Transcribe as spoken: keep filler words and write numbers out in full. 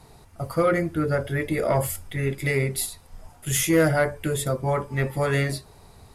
According to the Treaty of Tilsit, Prussia had to support Napoleon's